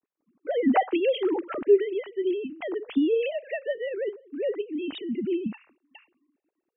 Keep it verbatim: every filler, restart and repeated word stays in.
But investigations concluded yesterday that the P A has kept their resignation today.